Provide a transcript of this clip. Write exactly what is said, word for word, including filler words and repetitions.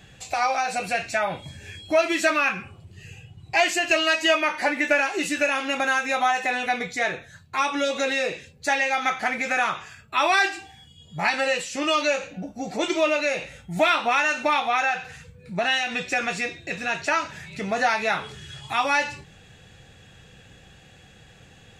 होगा सबसे अच्छा हो। कोई भी सामान ऐसे चलना चाहिए मक्खन की तरह। इसी तरह हमने बना दिया हमारे चैनल का मिक्सचर, आप लोगों के लिए चलेगा मक्खन की तरह। आवाज भाई मेरे सुनोगे, खुद बोलोगे वाह भारत वाह भारत। बनाया मिक्सचर मशीन इतना अच्छा कि मजा आ गया। आवाज